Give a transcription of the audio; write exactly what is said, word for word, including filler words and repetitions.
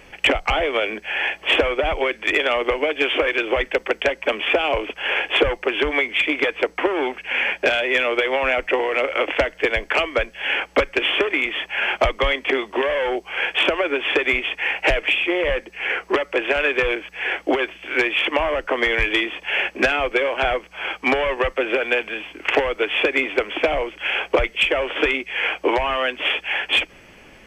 to Ireland, so that would, you know, the legislators like to protect themselves, so presuming she gets approved, uh, you know, they won't have to affect an incumbent, but the cities are going to grow. Some of the cities have shared representatives with the smaller communities. Now they'll have more representatives for the cities themselves, like Chelsea, Lawrence,